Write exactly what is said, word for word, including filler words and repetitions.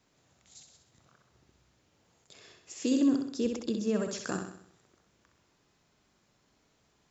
фильм кит и девочка